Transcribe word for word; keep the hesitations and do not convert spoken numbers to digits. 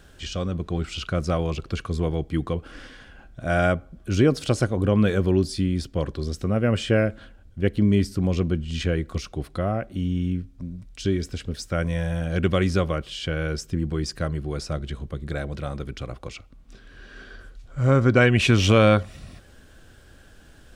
ciszony, bo komuś przeszkadzało, że ktoś kozłował piłką. Żyjąc w czasach ogromnej ewolucji sportu, zastanawiam się, w jakim miejscu może być dzisiaj koszykówka i czy jesteśmy w stanie rywalizować z tymi boiskami w U S A, gdzie chłopaki grają od rana do wieczora w kosza? Wydaje mi się, że